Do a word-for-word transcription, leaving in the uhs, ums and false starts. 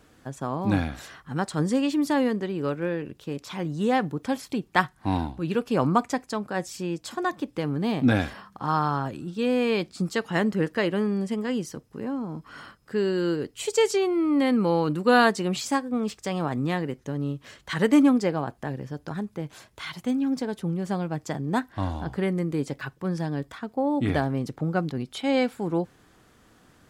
라서 네. 아마 전 세계 심사위원들이 이거를 이렇게 잘 이해 못할 수도 있다. 어. 뭐 이렇게 연막 작전까지 쳐놨기 때문에 네. 아 이게 진짜 과연 될까 이런 생각이 있었고요. 그 취재진은 뭐 누가 지금 시상식장에 왔냐 그랬더니 다르덴 형제가 왔다 그래서 또 한때 다르덴 형제가 종려상을 받지 않나? 어. 아, 그랬는데 이제 각본상을 타고 예. 그다음에 이제 본 감독이 최후로